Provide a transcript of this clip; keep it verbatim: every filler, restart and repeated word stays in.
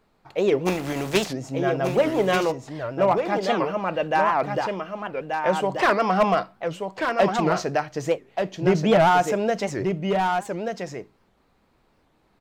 eh hu renovations na na when na no na wakache Muhammad da da Muhammad da enso kan na Muhammad enso kan na Muhammad da che se atuna se asem na che se de bia asem na che se